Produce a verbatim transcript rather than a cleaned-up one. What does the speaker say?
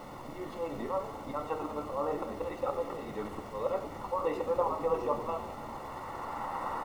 Bir şeye gidiyor. Yanlış hatırlamıyorsam Amerika'da işte Amerika'ya gidiyor bir olarak. Orada işte böyle mafyalaşıyor bunlar.